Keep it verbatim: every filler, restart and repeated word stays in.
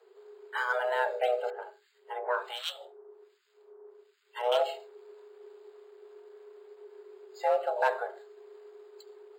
عملنا برينج مثلا نرجع تاني arrange send to backward